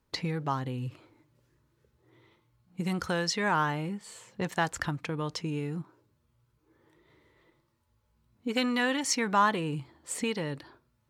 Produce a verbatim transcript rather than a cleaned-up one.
to your body. You can close your eyes if that's comfortable to you. You can notice your body seated